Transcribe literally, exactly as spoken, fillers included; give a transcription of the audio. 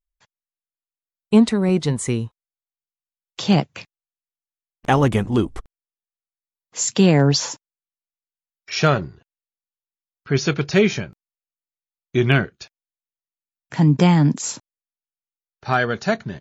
Interagency. Kick. Elegant loop. Scarce. Shun. Precipitation. Inert. Condense. Pyrotechnic.